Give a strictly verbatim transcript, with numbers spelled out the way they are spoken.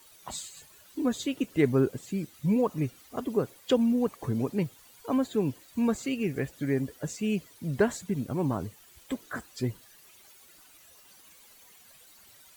ꯑꯁ ꯃꯁꯤꯒꯤ ꯇꯦꯕꯜ ꯑꯁꯤ ꯃꯣꯠꯂꯤ ꯑꯗꯨꯒ ꯆꯃꯣꯠ ꯈꯣꯏꯃꯣꯠꯅꯤ ꯑꯃꯁꯨꯡ ꯃꯁꯤꯒꯤ ꯔꯦꯁꯇꯨꯔꯦꯟꯠ ꯑꯁꯤ ꯗꯁꯠꯕꯤꯟ ꯑꯃ ꯃꯥꯜꯂꯤ꯫ ꯇꯨꯀꯠꯆꯩ!